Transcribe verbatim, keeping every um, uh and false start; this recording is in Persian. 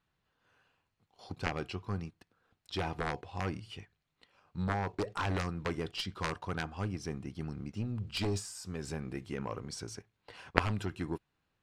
خوب توجه کنید، جوابهایی که ما به الان باید چی کار کنم های زندگیمون میدیم جسم زندگی ما رو میسازه. و همونطور که گفت